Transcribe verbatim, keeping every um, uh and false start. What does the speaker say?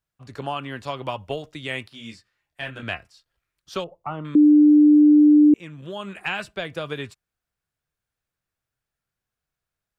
to come on here and talk about both the Yankees and the Mets. So I'm in one aspect of it, it's